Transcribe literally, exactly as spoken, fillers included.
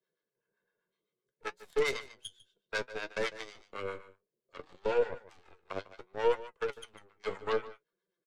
It seems that there may be uh, a law, like the law of person who gives birth,